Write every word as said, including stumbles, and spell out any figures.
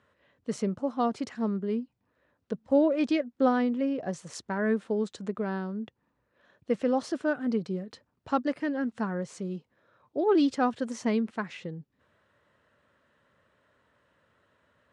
the simple-hearted humbly, the poor idiot blindly as the sparrow falls to the ground, the philosopher and idiot, publican and Pharisee, all eat after the same fashion.